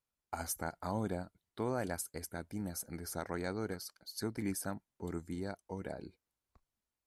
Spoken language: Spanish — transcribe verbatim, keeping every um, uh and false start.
Hasta ahora todas las estatinas desarrolladoras se utilizan por vía oral.